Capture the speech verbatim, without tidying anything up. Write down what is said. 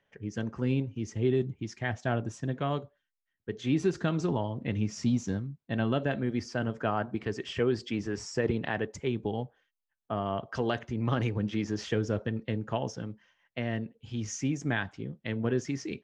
He's unclean, he's hated, he's cast out of the synagogue. But Jesus comes along and he sees him. And I love that movie, Son of God, because it shows Jesus sitting at a table uh, collecting money when Jesus shows up and, and calls him. And he sees Matthew. And what does he see?